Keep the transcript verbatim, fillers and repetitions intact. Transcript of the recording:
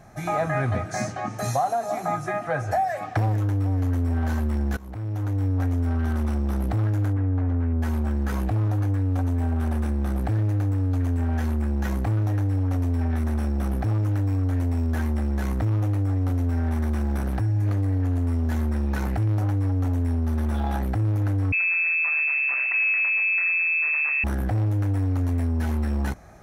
B M Remix. Balaji Music presents. Hey!